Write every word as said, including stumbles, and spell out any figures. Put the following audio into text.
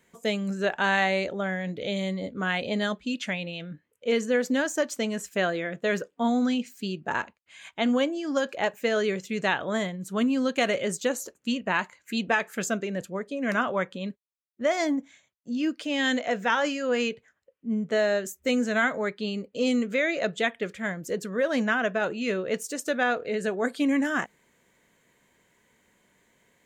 Things that I learned in my N L P training is there's no such thing as failure. There's only feedback. And when you look at failure through that lens, when you look at it as just feedback, feedback for something that's working or not working, then you can evaluate the things that aren't working in very objective terms. It's really not about you. It's just about, is it working or not?